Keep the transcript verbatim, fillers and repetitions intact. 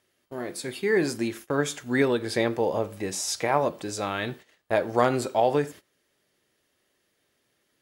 Alright, so here is the first real example of this scallop design that runs all the